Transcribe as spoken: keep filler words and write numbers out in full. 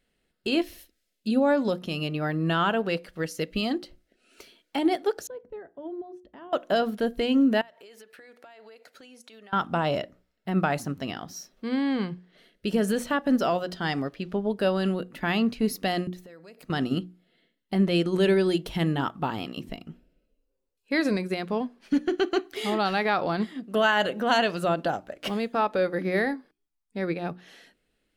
If you are looking and you are not a W I C recipient, and it looks like they're almost out of the thing that is approved by W I C, please do not buy it and buy something else. Mm. Because this happens all the time where people will go in w- trying to spend their W I C money and they literally cannot buy anything. Here's an example. Hold on, I got one. Glad glad it was on topic. Let me pop over here. Here we go.